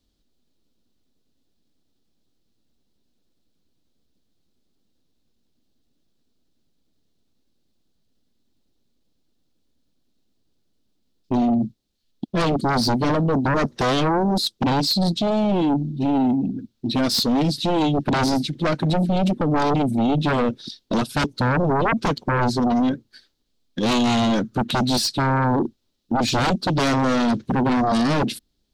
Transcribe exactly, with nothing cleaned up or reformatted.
Sim. É, inclusive, ela mudou até os preços de, de, de ações de empresas de placa de vídeo, como a Nvidia, ela afetou muita coisa, né? É, porque diz que o, o jeito dela programar é